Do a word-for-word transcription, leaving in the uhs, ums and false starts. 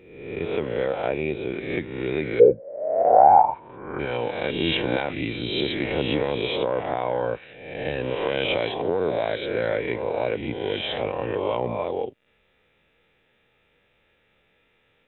The varieties are really good. You know, and these are not pieces just because you don't have the star power and the franchise quarterbacks there. I think a lot of people are just kind of underwhelmed by what